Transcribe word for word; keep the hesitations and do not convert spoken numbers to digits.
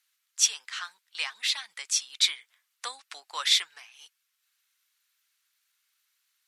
健康、良善的极致都不过是美。